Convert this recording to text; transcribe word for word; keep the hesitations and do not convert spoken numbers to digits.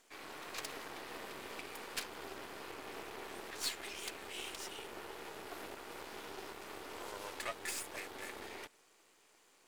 It's really amazing. Oh, trucks, they, they,